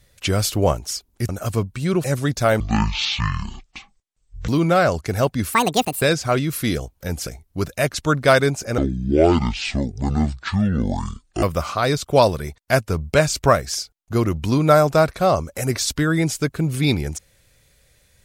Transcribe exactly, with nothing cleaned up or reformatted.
Just once. It's of a beautiful every time they see it. Blue Nile can help you find the gift that says how you feel and say, with expert guidance and a wide assortment of jewelry of the highest quality at the best price. Go to Blue Nile dot com and experience the convenience